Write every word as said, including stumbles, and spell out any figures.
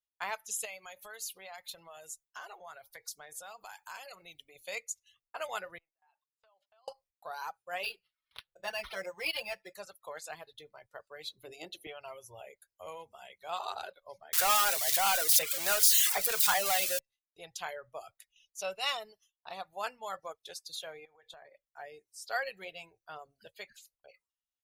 I have to say my first reaction was, I don't want to fix myself. I, I don't need to be fixed. I don't want to read that self-help crap, right? But then I started reading it because, of course, I had to do my preparation for the interview, and I was like, oh, my God, oh, my God, oh, my God. I was taking notes. I could have highlighted the entire book. So then I have one more book just to show you, which I, I started reading, um, the fix, wait,